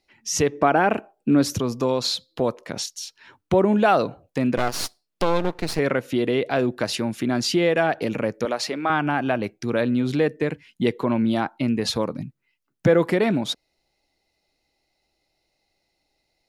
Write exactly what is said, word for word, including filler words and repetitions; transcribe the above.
separar nuestros dos podcasts. Por un lado, tendrás todo lo que se refiere a educación financiera, el reto de la semana, la lectura del newsletter y economía en desorden. Pero queremos